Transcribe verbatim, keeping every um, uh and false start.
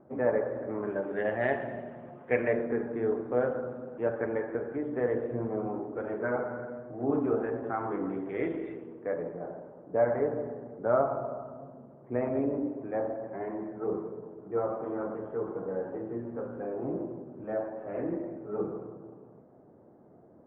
Direction में लग रहा है, कंडक्टर के ऊपर या कंडक्टर किस डायरेक्शन में मूव करेगा वो जो है थंब इंडिकेट करेगा। That is the flaming left hand rule, जो आपको यहाँ पे शो कर रहा है। This is the flaming left hand rule.